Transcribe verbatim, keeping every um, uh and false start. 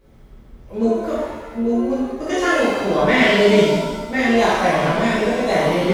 มึงก็มึงมึงก็ช่างหัวแม่เลยดิแม่ไม่อยากแต่งนะแม่ไม่ได้แต่งเอง